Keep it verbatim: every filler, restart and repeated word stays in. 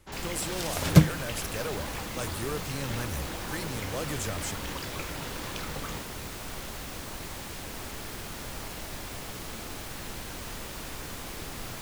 Kills you'll want for your next getaway, like European linen, premium luggage option.